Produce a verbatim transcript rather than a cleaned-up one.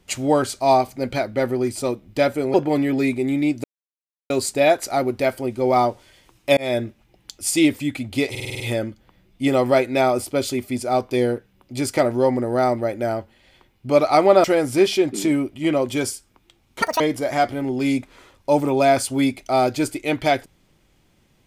worse off than Pat Beverly. So definitely available in your league and you need those stats, I would definitely go out and see if you could get him, you know, right now, especially if he's out there just kind of roaming around right now. But I want to transition to, you know, just trades that happened in the league over the last week, uh, just the impact